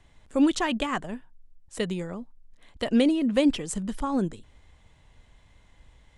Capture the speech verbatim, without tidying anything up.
"From which I gather," said the Earl, "that many adventures have befallen thee."